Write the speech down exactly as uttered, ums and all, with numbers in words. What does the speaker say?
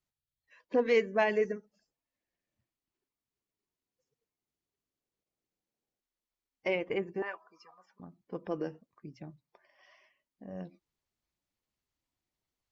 Tabii ezberledim. Evet, ezbere okuyacağım Osman. Topalı okuyacağım. Ee,